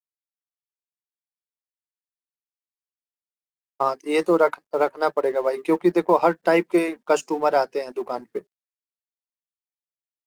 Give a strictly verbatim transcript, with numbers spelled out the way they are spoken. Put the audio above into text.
हाँ, तो ये तो रख रखना पड़ेगा भाई, क्योंकि देखो हर टाइप के कस्टमर आते हैं दुकान पे।